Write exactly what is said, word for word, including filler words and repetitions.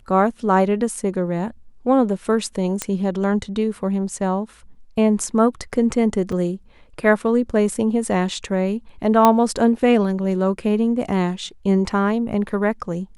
Garth lighted a cigarette, one of the first things he had learned to do for himself, and smoked contentedly, carefully placing his ashtray and almost unfailingly locating the ash in time and correctly.